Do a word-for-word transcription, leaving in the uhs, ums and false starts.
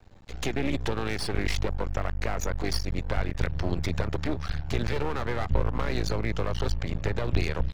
Che delitto non essere riusciti a portare a casa questi vitali tre punti, tanto più che il Verona aveva ormai esaurito la sua spinta ed Audero